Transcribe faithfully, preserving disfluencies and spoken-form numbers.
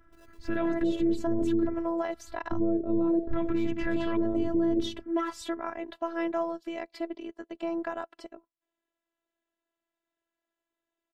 So that was Mister Sun's criminal lifestyle. A lot of companies turned around. The alleged mastermind behind all of the activity that the gang got up to.